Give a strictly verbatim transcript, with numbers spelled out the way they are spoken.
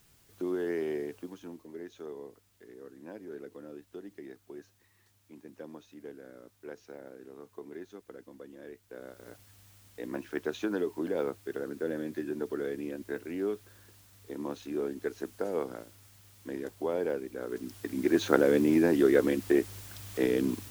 Estuve, estuvimos en un congreso eh, ordinario de la CONADO Histórica y después intentamos ir a la plaza de los dos congresos para acompañar esta eh, manifestación de los jubilados, pero lamentablemente yendo por la avenida Entre Ríos hemos sido interceptados a media cuadra de la, del ingreso a la avenida y obviamente eh,